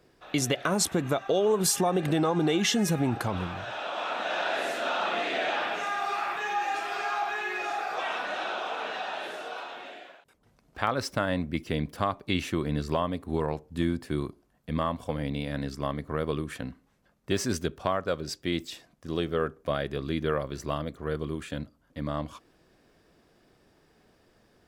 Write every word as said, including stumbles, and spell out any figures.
is the aspect that all of Islamic denominations have in common. Palestine became top issue in Islamic world due to Imam Khomeini and Islamic Revolution. This is the part of a speech delivered by the leader of Islamic Revolution, Imam Khomeini.